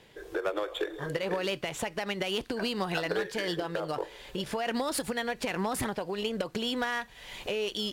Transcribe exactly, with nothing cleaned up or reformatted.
de la noche. Andrés Boleta, exactamente, ahí estuvimos en Andrés, la noche del domingo. Y fue hermoso, fue una noche hermosa, nos tocó un lindo clima, eh, y,